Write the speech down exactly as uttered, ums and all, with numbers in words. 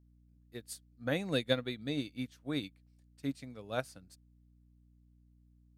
it's mainly going to be me each week teaching the lessons.